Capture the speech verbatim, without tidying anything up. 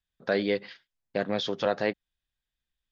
बताइए। यार मैं सोच रहा था